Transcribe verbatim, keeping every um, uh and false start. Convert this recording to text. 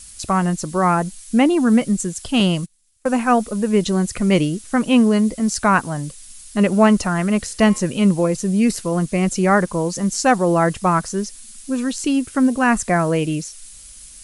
correspondence abroad, many remittances came for the help of the Vigilance Committee from England and Scotland, and at one time an extensive invoice of useful and fancy articles in several large boxes was received from the Glasgow ladies.